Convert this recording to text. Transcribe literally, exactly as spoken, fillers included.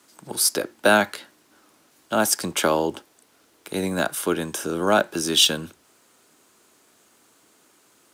We'll step back, nice controlled, getting that foot into the right position.